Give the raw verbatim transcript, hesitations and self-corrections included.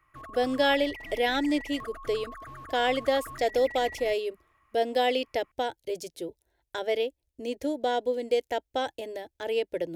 ബംഗാളിൽ രാംനിധി ഗുപ്തയും കാളിദാസ് ചതോപാധ്യായും ബംഗാളി ടപ്പ രചിച്ചു, അവരെ നിധു ബാബുവിന്റെ തപ്പ എന്ന് അറിയപ്പെടുന്നു.